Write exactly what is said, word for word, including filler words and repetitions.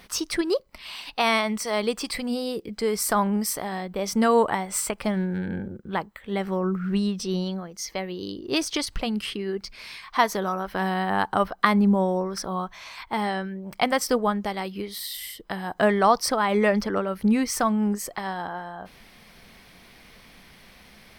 Tituni. And uh, Les Tituni, the songs, uh, there's no uh, second like level reading, or it's very, it's just plain cute, has a lot of uh, of animals, or um, and that's the one that I use uh, a lot. So I learned a lot of new songs uh,